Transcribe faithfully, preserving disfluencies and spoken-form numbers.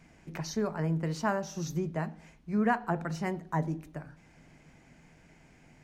A la interessada susdita, lliura el present edicte.